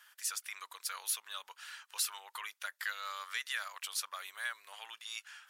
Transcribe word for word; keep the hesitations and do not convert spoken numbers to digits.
ty sa s tým dokonca osobne alebo po svojom okolí, tak vedia, o čom sa bavíme. Mnoho ľudí